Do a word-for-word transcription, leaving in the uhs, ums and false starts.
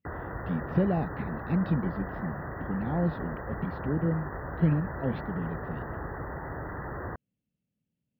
Die Cella kann Anten besitzen, Pronaos und Opisthodon können ausgebildet sein.